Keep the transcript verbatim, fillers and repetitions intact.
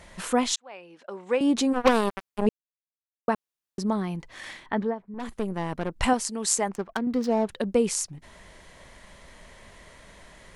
A fresh wave, a raging wave, swept his mind, and left nothing there but a personal sense of undeserved abasement.